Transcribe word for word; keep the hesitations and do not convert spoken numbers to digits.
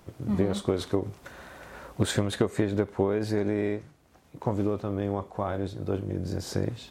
uhum. ver as coisas que eu... Os filmes que eu fiz depois, ele convidou também o Aquarius em dois mil e dezesseis.